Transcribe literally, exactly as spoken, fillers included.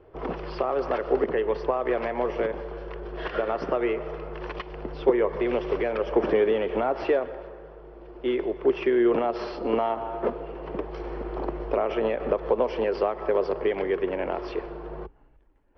Savezna Republika Jugoslavija ne može da nastavi svoju aktivnost u Generalnoj skupštini Ujedinjenih nacija i upućuju nas na traženje da podnošenje zahteva za prijem Ujedinjene nacije.